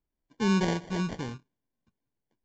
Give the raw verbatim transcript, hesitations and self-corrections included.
in their temple.